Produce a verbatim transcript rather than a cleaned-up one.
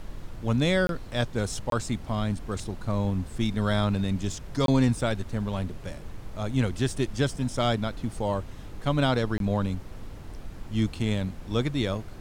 when they're at the Sparsey Pines, Bristol Cone, feeding around, and then just going inside the timberline to bed, uh, you know, just it, just inside, not too far, coming out every morning, you can look at the elk,